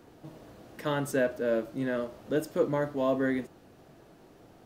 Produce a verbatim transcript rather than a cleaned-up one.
concept of, you know, let's put Mark Wahlberg in